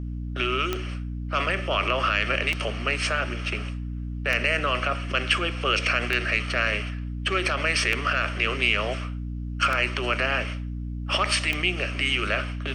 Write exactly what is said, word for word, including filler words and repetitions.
หรือทำให้ปอดเราหายไหมอันนี้ผมไม่ทราบจริงๆแต่แน่นอนครับมันช่วยเปิดทางเดินหายใจช่วยทำให้เสมหะเหนียวเหนียวคลายตัวได้ฮอตสติมมิ่งอ่ะดีอยู่แล้วคือ